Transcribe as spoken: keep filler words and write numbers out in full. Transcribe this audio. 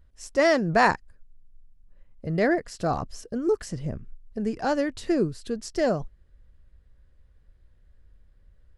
Stand back!" And Eric stops and looks at him, and the other two stood still.